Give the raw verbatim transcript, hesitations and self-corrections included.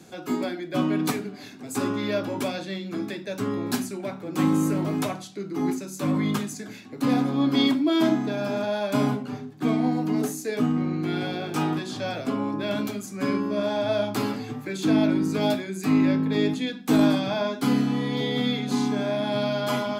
Tu vai me dar perdido, mas sei que é bobagem. Não tem teto com isso, a conexão, a parte, tudo isso é só o início. Eu quero me mandar com você pro mar, deixar a onda nos levar, fechar os olhos e acreditar. Deixa